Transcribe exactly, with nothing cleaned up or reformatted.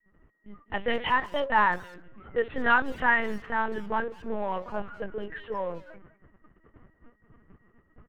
As they packed their bags, the tsunami siren sounded once more across the bleak shore.